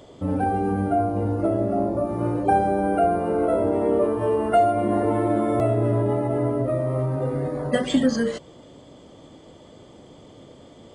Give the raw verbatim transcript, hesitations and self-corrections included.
La philosophie.